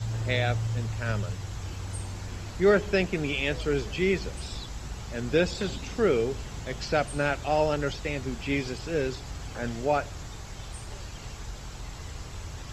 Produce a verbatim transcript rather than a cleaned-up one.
have in common? You are thinking the answer is Jesus. And this is true, except not all understand who Jesus is and what